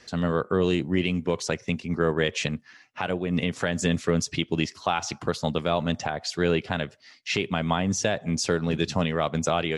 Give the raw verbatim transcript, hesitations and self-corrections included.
So I remember early reading books like Think and Grow Rich and How to Win Friends and Influence People. These classic personal development texts really kind of shaped my mindset. And certainly the Tony Robbins audio